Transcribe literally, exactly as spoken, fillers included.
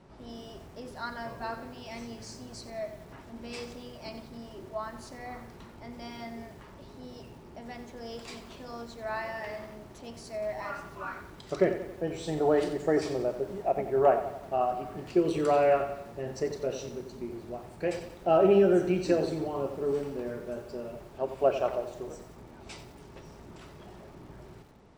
He is on a balcony and he sees her bathing and he wants her, and then he eventually he kills Uriah and takes her as his wife. Okay, interesting the way you phrase some of that, but I think you're right. Uh, he, he kills Uriah and takes Bathsheba to be his wife. Okay, uh, any other details you want to throw in there that uh, help flesh out that story?